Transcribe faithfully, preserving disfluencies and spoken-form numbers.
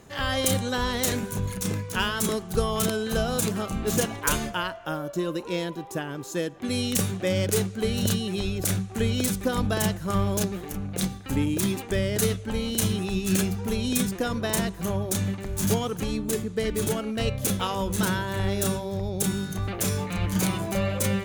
I ain't lying, I'm a gonna love you, huh? They said, ah, ah, ah, till the end of time. Said, please, baby, please, please come back home. Please, baby, please, please come back home. Wanna be with you, baby, wanna make you all my own.